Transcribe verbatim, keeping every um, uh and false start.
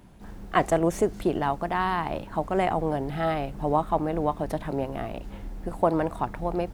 อาจจะรู้สึกผิดแล้วก็ได้เขาก็เลยเอาเงินให้เพราะว่าเขาไม่รู้ว่าเขาจะทำยังไงคือคนมันขอโทษไม่